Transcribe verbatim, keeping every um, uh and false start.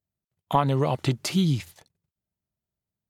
unerupted teeth.